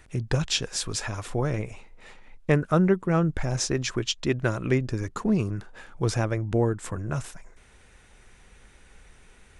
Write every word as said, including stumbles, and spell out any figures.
A duchess was halfway. An underground passage which did not lead to the queen was having bored for nothing.